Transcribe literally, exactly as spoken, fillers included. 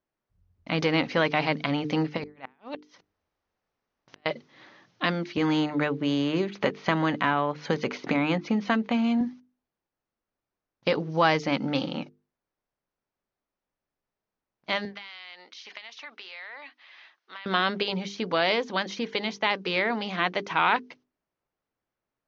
I didn't feel like I had anything figured out, but I'm feeling relieved that someone else was experiencing something. It wasn't me. And then she finished her beer. My mom, being who she was, once she finished that beer and we had the talk,